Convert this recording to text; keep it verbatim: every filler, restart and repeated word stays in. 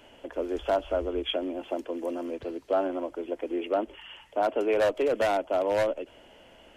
azért száz százalék semmilyen szempontból nem létezik, pláne nem a közlekedésben. Tehát azért a tél beálltával egy